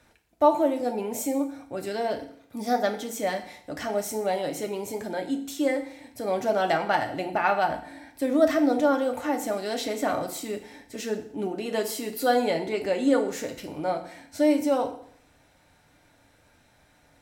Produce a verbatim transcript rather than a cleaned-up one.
包括这个明星，我觉得你像咱们之前有看过新闻，有一些明星可能一天就能赚到两百零八万，就如果他们能赚到这个快钱，我觉得谁想要去就是努力的去钻研这个业务水平呢？所以就